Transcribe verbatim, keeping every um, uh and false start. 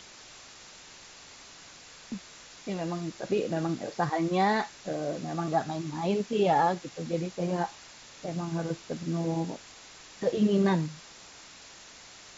Ya memang, tapi memang usahanya eh, memang nggak main-main sih ya gitu. Jadi kayak emang harus penuh keinginan